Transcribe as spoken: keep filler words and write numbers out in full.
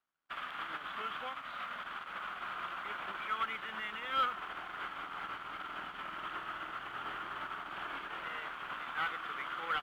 Cruise box. Beautiful shinies in there now. Yeah, nuggets will be caught up.